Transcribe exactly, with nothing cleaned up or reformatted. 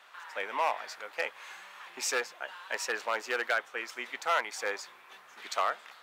play them all. I said, okay. He says, I, I said, as long as the other guy plays lead guitar. And he says, guitar?